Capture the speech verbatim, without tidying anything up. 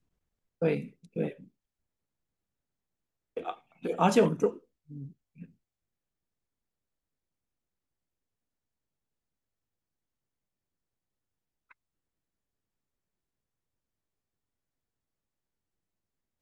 对对对，而且我们中，嗯，